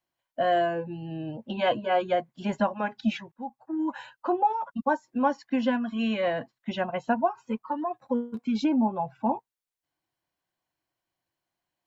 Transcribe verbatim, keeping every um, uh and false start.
Euh, Il y a, il y a, il y a les hormones qui jouent beaucoup. Comment, moi, c- moi ce que j'aimerais, euh, ce que j'aimerais savoir, c'est comment protéger mon enfant